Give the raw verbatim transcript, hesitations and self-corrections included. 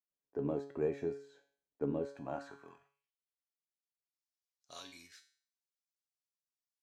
the most gracious, the most merciful. Alif.